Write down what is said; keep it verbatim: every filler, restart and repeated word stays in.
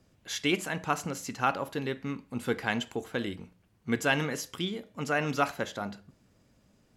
Stets ein passendes Zitat auf den Lippen und für keinen Spruch verlegen. Mit seinem Esprit und seinem Sachverstand